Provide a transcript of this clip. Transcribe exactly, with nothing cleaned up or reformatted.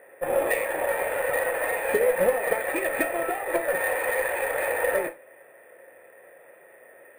Big hook. Garcia doubled over.